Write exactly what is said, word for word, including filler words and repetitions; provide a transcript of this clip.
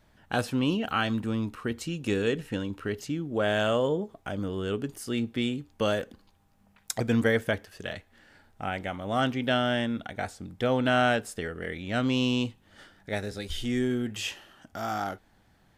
As for me, I'm doing pretty good, feeling pretty well. I'm a little bit sleepy, but I've been very effective today. I got my laundry done. I got some donuts. They were very yummy. I got this like huge uh,